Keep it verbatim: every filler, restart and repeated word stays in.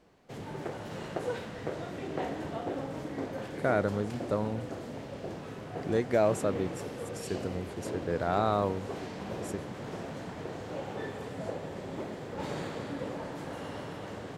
Cara, mas então, legal saber que você também fez federal. Você